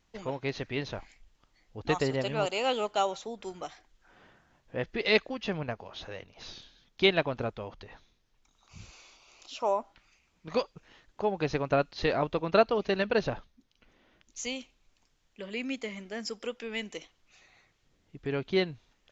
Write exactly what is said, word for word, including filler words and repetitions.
¿Cómo que se piensa? Usted No, si tendría el usted lo mismo... agrega, yo cavo su tumba. Espi- Escúcheme una cosa, Denis. ¿Quién la contrató a usted? Yo, Co- ¿Cómo que se contrató, se autocontrató usted en la empresa? sí, los límites están en su propia mente. ¿Y pero quién?